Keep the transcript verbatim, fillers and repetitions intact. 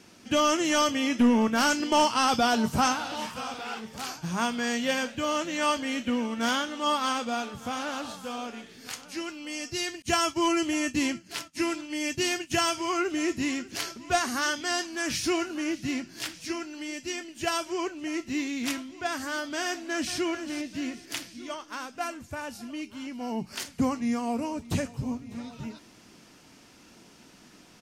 دنیا میدونن ما ابوالفضل، همه دنیا میدونن ما ابوالفضل داریم. جون میدیم جوون میدیم، جون میدیم جوون میدیم، به همه نشون میدیم. جون میدیم جوون میدیم، به همه نشون میدیم. یا ابوالفضل میگیم و دنیا رو تکون میدیم.